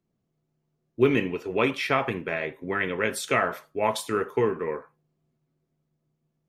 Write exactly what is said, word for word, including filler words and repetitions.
Woman with a white shopping bag wearing a red scarf walks through a corridor.